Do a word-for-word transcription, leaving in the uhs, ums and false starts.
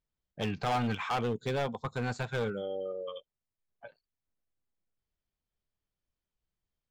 ال- طبعا الحر وكده، بفكر ان انا اسافر.